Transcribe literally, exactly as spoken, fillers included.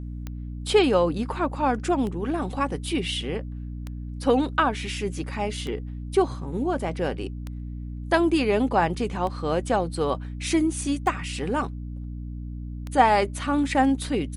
却有一块块状如浪花的巨石，从二十世纪开始就横卧在这里。当地人管这条河叫做深溪大石浪。在苍山翠